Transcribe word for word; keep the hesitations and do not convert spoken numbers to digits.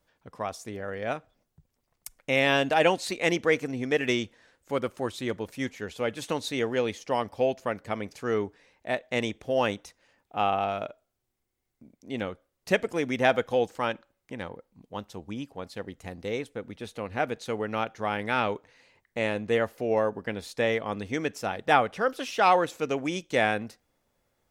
across the area. And I don't see any break in the humidity for the foreseeable future. So I just don't see a really strong cold front coming through at any point. Uh, you know, typically we'd have a cold front, you know, once a week, once every ten days, but we just don't have it. So we're not drying out. And therefore, we're going to stay on the humid side. Now, in terms of showers for the weekend,